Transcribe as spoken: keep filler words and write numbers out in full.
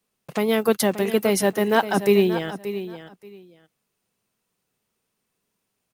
Espainiako txapelketa izaten da apirilean.